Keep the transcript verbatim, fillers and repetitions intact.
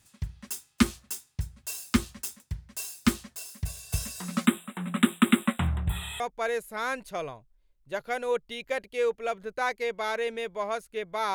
परेशान छलहुँ जखन ओ टिकट के उपलब्धता के बारे में बहस के बाद